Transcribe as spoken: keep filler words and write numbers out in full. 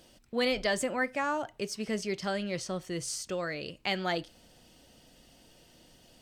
when it doesn't work out, it's because you're telling yourself this story and like